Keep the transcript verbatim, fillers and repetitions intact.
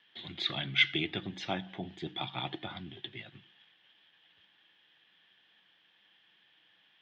und zu einem späteren Zeitpunkt separat behandelt werden.